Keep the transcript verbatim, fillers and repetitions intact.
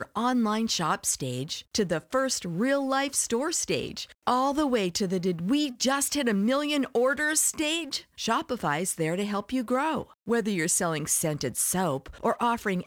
online shop stage to the first real-life store stage, all the way to the did we just hit a million orders stage? Shopify's there to help you grow. Whether you're selling scented soap or offering